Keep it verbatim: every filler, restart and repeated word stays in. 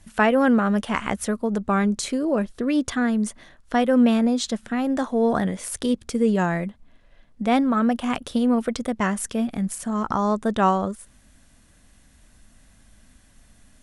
Fido and Mama Cat had circled the barn two or three times. Fido managed to find the hole and escape to the yard. Then Mama Cat came over to the basket and saw all the dolls.